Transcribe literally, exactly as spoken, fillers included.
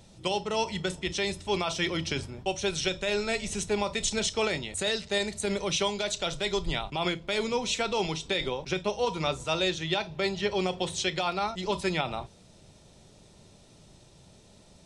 dobro i bezpieczeństwo naszej ojczyzny. Poprzez rzetelne i systematyczne szkolenie cel ten chcemy osiągać każdego dnia. Mamy pełną świadomość tego, że to od nas zależy, jak będzie ona postrzegana i oceniana.